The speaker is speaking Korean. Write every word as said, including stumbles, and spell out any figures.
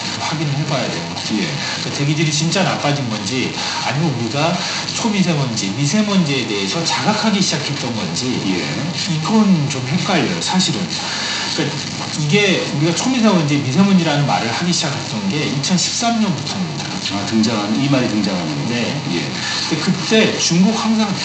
확인해 봐야 돼요. 뒤에. 그러니까 대기질이 진짜 나빠진 건지 아니면 우리가 초미세먼지, 미세먼지에 대해서 자각하기 시작했던 건지 예. 이건 좀 헷갈려요. 사실은. 그러니까 이게 우리가 초미세먼지, 미세먼지라는 말을 하기 시작했던 게 이천십삼 년부터입니다. 아, 등장하는, 이 말이 등장하는. 네. 예. 근데 그때 중국 항상